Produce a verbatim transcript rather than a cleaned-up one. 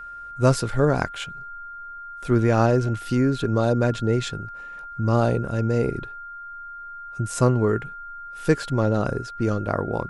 Thus of her action, through the eyes infused in my imagination, mine I made, and sunward fixed mine eyes beyond our want.